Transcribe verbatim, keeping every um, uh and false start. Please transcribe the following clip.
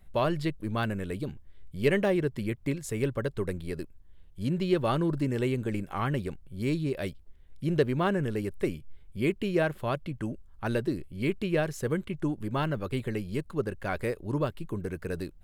பால்ஜெக் விமான நிலையம் இரண்டாயிரத்து எட்டில் செயல்படத் தொடங்கியது, இந்திய வானூர்தி நிலையங்களின் ஆணையம் ஏஏஐ இந்த விமான நிலையத்தை ஏடிஆர் ஃபார்ட்டி டூ அல்லது ஏடிஆர் செவெண்ட்டி டூ விமான வகைகளை இயக்குவதற்காக உருவாக்கிக் கொண்டிருக்கிறது.